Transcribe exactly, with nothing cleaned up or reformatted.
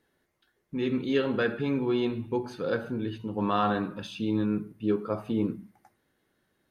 Neben ihren bei Penguin Books veröffentlichten Romanen erschienen Biographien.